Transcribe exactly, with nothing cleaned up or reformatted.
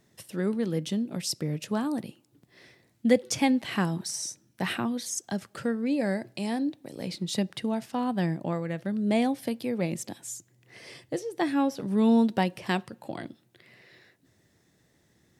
through religion or spirituality. The tenth house, the house of career and relationship to our father or whatever male figure raised us. This is the house ruled by Capricorn.